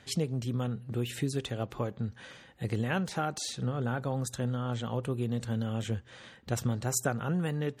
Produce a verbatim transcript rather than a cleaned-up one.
Techniken, die man durch Physiotherapeuten äh, gelernt hat, ne, Lagerungsdrainage, autogene Drainage, dass man das dann anwendet.